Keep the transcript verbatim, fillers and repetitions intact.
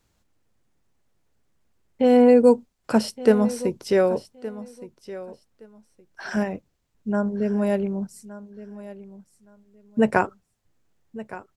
英語化してます、一応。はい。何でもやります。なんか、